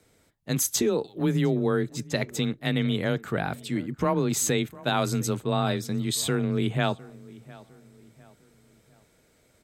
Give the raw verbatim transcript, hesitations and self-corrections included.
And still, with your work detecting enemy aircraft, you, you probably saved thousands of lives, and you certainly helped